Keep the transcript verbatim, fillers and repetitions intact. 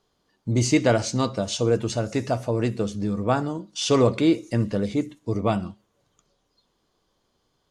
Visita las notas sobre tus artistas favoritos de urbano solo aquí en Telehit Urbano.